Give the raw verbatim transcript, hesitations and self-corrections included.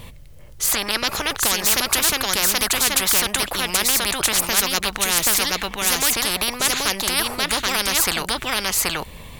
চিনেমাখনত কনচেন্ট্ৰেশ্যন কেম্প দেখুওৱা দৃশ্যটো ইমানেই বিতৃষ্ণা জগাব পৰা আছিল যে মই কেইদিনমান শান্তিৰে শুব পৰা নাছিলোঁ